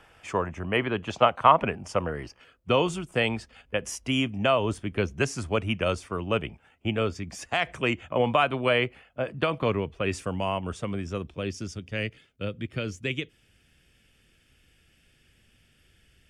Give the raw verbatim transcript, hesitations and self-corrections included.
shortage, or maybe they're just not competent in some areas. Those are things that Steve knows because this is what he does for a living. He knows exactly. Oh, and by the way, uh, don't go to a place for mom or some of these other places, okay? Uh, because they get